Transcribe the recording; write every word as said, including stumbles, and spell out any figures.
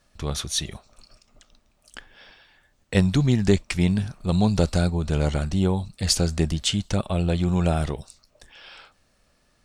tu asocio. En du mil dek kvin la monda tago de la radio estas dedicita al la junularo.